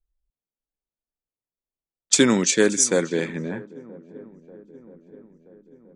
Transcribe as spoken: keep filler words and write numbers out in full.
Çi nûçe li ser vê hene.